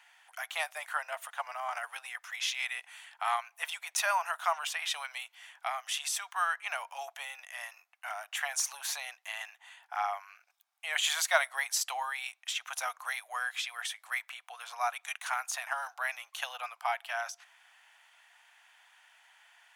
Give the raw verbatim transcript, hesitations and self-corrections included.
I can't thank her enough for coming on. I really appreciate it. Um, if you could tell in her conversation with me, um, she's super, you know, open and uh, translucent, and um, you know, she's just got a great story. She puts out great work. She works with great people. There's a lot of good content. Her and Brandon kill it on the podcast.